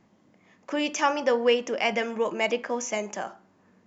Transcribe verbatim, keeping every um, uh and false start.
could you tell me the way to Adam Road Medical Centre